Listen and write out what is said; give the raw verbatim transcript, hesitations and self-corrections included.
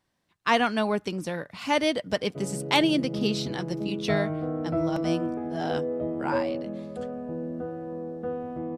I don't know where things are headed, but if this is any indication of the future, I'm loving the ride.